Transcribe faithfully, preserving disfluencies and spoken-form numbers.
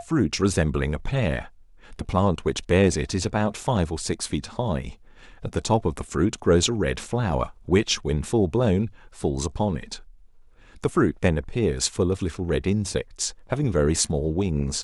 fruit resembling a pear. The plant which bears it is about five or six feet high. At the top of the fruit grows a red flower, which, when full blown, falls upon it. The fruit then appears full of little red insects, having very small wings,